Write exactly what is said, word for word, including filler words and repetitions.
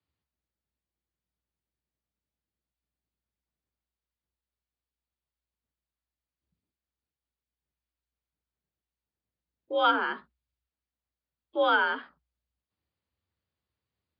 哇哇